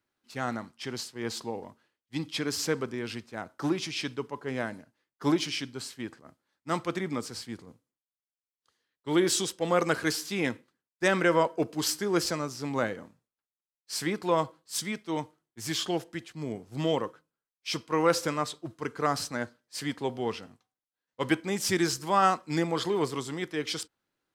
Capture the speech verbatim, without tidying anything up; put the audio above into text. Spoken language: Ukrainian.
життя нам через своє слово. Він через себе дає життя, кличучи до покаяння, кличучи до світла. Нам потрібно це світло. Коли Ісус помер на хресті, темрява опустилася над землею. Світло світу зійшло в пітьму, в морок, щоб провести нас у прекрасне світло Боже. Обітниці Різдва неможливо зрозуміти, якщо